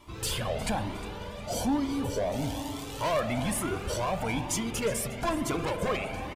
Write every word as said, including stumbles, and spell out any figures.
挑战，辉煌。二零一四华为 G T S 颁奖晚会